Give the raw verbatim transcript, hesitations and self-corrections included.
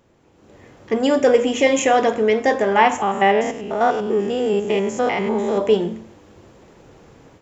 a new television show documented the lives of various people including Lee Dai Soh and Ho Sou Ping